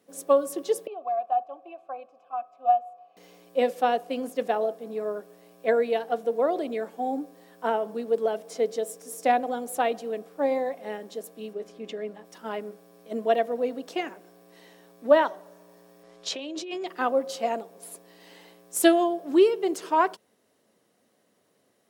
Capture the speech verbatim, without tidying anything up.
exposed. So just be aware of that. Don't be afraid to talk to us if uh, things develop in your area of the world, in your home. Uh, we would love to just stand alongside you in prayer and just be with you during that time in whatever way we can. Well, changing our channels. So we have been talking